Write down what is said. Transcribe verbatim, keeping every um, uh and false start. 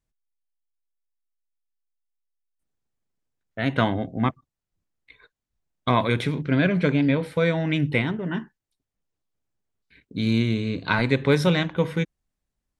É, então, uma, ó, eu tive, o primeiro videogame meu foi um Nintendo, né? E aí depois eu lembro que eu fui.